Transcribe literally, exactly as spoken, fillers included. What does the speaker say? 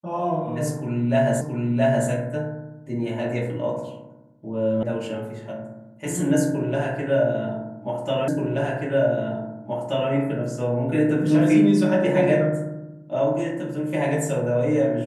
اه. الناس كلها كلها ساكتة، الدنيا هادية في القطر، ودوشة مفيش حد. تحس مم. الناس كلها كده محترمين، كلها كده محترمين في نفسهم. ممكن انت مش بتقول عايزين في يقيسوا حاجة في تانية حاجات، بقى. اه ممكن انت بتقول في حاجات سوداوية مش